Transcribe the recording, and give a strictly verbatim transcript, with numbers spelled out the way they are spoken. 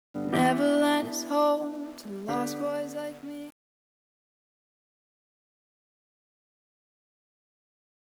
Neverland is home to lost boys like me.